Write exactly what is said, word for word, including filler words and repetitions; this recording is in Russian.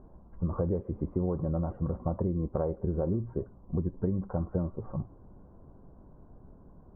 что находящийся сегодня на нашем рассмотрении проект резолюции будет принят консенсусом.